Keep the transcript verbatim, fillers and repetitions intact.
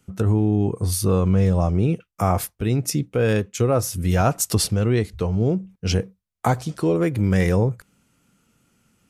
trhu s mailami a v princípe čoraz viac to smeruje k tomu, že akýkoľvek mail,